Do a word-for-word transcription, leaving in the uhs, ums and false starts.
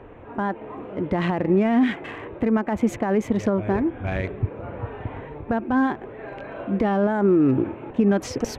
Pak Daharnya. Terima kasih sekali Sri Sultan. Baik, baik. Bapak dalam keynote